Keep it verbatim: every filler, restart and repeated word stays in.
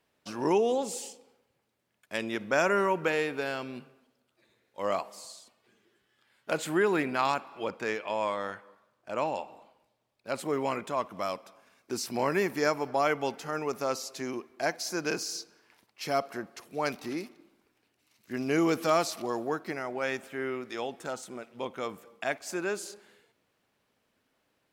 rules, and you better obey them or else. That's really not what they are at all. That's what we want to talk about this morning. If you have a Bible, turn with us to Exodus chapter twenty. If you're new with us, we're working our way through the Old Testament book of Exodus.